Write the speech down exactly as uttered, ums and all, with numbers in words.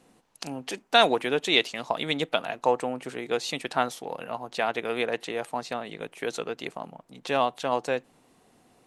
嗯，这但我觉得这也挺好，因为你本来高中就是一个兴趣探索，然后加这个未来职业方向一个抉择的地方嘛。你这样这样在